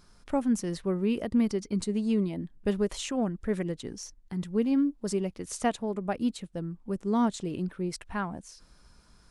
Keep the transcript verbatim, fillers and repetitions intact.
Provinces were readmitted into the Union, but with shorn privileges, and William was elected stadtholder by each of them with largely increased powers.